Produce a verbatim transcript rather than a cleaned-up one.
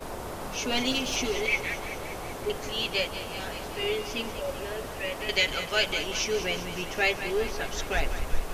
Surely should quickly that they are experiencing problems rather than avoid the issue when we try to subscribe.